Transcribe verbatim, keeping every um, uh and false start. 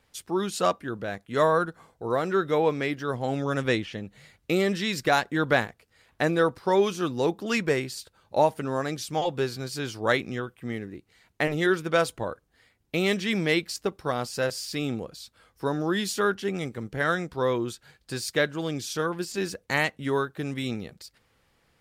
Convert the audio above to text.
spruce up your backyard, or undergo a major home renovation, Angie's got your back. And their pros are locally based, often running small businesses right in your community. And here's the best part. Angie makes the process seamless. From researching and comparing pros to scheduling services at your convenience.